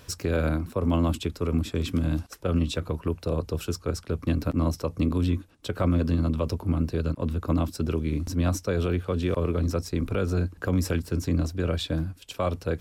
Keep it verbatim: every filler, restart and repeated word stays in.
Wszystkie formalności, które musieliśmy spełnić jako klub, to, to wszystko jest klepnięte na ostatni guzik. Czekamy jedynie na dwa dokumenty, jeden od wykonawcy, drugi z miasta. Jeżeli chodzi o organizację imprezy, komisja licencyjna zbiera się w czwartek.